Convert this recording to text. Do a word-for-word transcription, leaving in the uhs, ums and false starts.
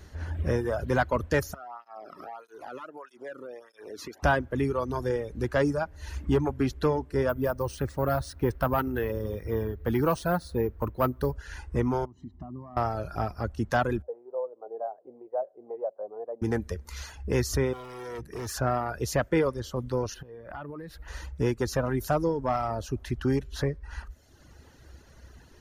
eh, de, de la corteza al, al árbol y ver eh, si está en peligro o no de, de caída, y hemos visto que había dos éforas que estaban eh, eh, peligrosas, eh, por cuanto hemos instado a, a, a quitar el peligro de manera inmediata, de manera inminente. Ese, esa, ese apeo de esos dos eh, árboles eh, que se ha realizado va a sustituirse